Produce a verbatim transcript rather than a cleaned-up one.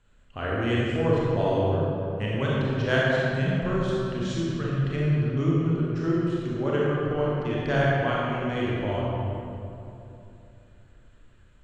I reinforced Bolivar and went to Jackson in person to superintend the movement of troops to whatever point the attack might be made upon.